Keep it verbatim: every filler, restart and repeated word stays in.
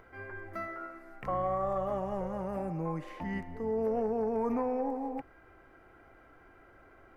あの人の